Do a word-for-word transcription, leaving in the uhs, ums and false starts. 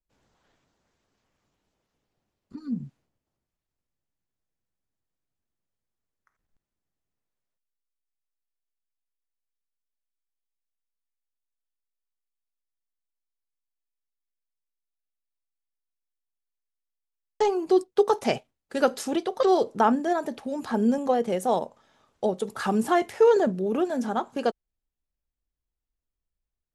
음. 도 똑같아. 그러니까 둘이 똑같고 남들한테 도움 받는 거에 대해서 어, 좀 감사의 표현을 모르는 사람? 그러니까